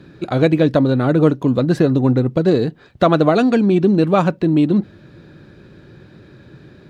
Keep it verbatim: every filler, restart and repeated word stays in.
அகதிகள் தமது நாடுகளுக்குள் வந்து சேர்ந்து கொண்டிருப்பது தமது வளங்கள் மீதும் நிர்வாகத்தின் மீதும்